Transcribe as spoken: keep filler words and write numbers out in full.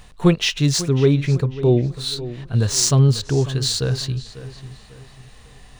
Quenched is the raging of bulls, and the sun's daughter Circe.